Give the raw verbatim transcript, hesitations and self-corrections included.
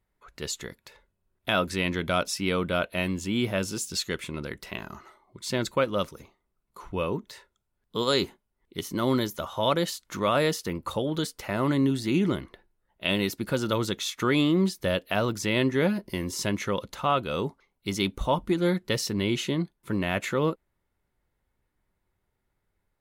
district. Alexandra dot co dot n z has this description of their town, which sounds quite lovely. Quote, "Oi, it's known as the hottest, driest, and coldest town in New Zealand. And it's because of those extremes that Alexandra in central Otago is a popular destination for natural